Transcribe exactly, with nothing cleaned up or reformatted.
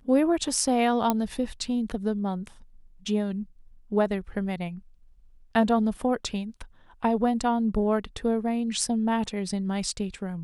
We were to sail on the fifteenth of the month, June, weather permitting, and on the fourteenth I went on board to arrange some matters in my stateroom.